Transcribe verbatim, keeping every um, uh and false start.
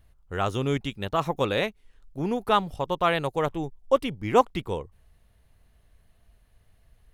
ৰাজনৈতিক নেতাসকলে কোনো কাম সততাৰে নকৰাটো অতি বিৰক্তিকৰ।